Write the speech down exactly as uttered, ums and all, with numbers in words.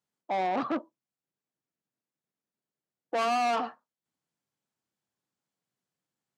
어. 와.